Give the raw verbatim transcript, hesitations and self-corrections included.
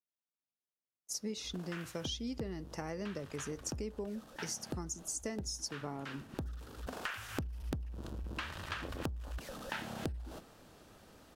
Zwischen den verschiedenen Teilen der Gesetzgebung ist Konsistenz zu wahren.